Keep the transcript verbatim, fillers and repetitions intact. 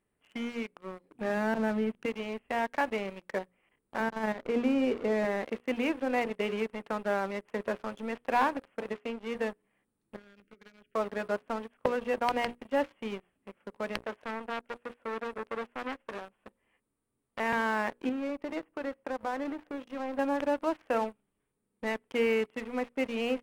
Sigo, né, na minha experiência acadêmica. Ah, ele, eh, esse livro, né, ele deriva, então, da minha dissertação de mestrado, que foi defendida ah, no programa de pós-graduação de Psicologia da Unesp de Assis, que foi com orientação da professora doutora Sônia França. Ah, e o interesse por esse trabalho ele surgiu ainda na graduação, né, porque tive uma experiência